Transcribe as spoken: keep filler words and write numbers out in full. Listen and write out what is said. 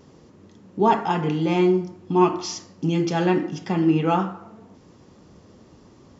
what are the landmarks near Jalan Ikan Merah